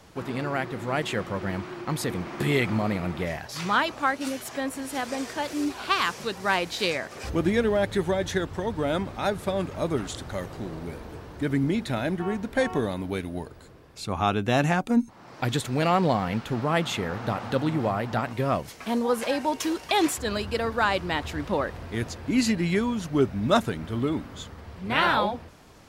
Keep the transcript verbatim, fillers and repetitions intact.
With the interactive rideshare program, I'm saving big money on gas. My parking expenses have been cut in half with rideshare. With the interactive rideshare program, I've found others to carpool with, giving me time to read the paper on the way to work. So how did that happen? I just went online to rideshare dot w i dot gov and was able to instantly get a ride match report. It's easy to use with nothing to lose. Now,